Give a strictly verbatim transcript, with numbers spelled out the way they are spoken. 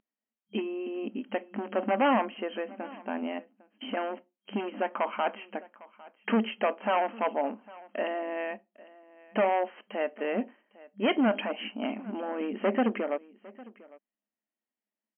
I, i tak poznawałam się, że jestem w stanie się w kimś zakochać, tak czuć to całą sobą, e, to wtedy jednocześnie mój zegar biologiczny